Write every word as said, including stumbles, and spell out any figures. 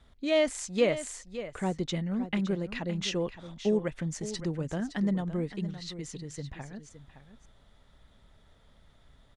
Yes, yes, yes, cried the General, cried the angrily general, cutting, angrily short cutting short all references all to the weather and the number of English visitors in Paris.